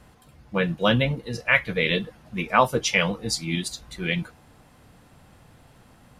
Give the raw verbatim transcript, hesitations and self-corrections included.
When blending is activated, the alpha channel is used to encode.